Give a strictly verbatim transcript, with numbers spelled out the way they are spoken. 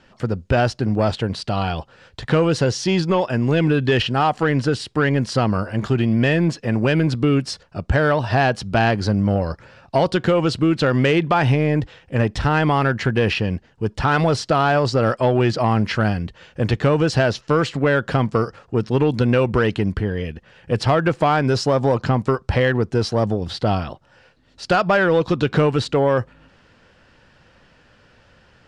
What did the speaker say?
for the best in Western style. Tecovas has seasonal and limited edition offerings this spring and summer, including men's and women's boots, apparel, hats, bags, and more. All Tecovas boots are made by hand in a time-honored tradition with timeless styles that are always on trend. And Tecovas has first wear comfort with little to no break-in period. It's hard to find this level of comfort paired with this level of style. Stop by your local Tecovas store